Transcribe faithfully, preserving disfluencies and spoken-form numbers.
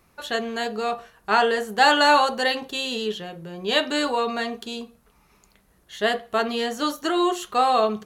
pszennego, ale z dala od ręki, żeby nie było męki. Szedł Pan Jezus z dróżką,